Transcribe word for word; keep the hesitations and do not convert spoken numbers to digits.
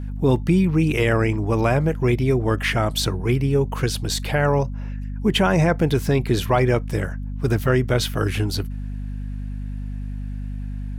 will be re-airing Willamette Radio Workshop's A Radio Christmas Carol, which I happen to think is right up there with the very best versions of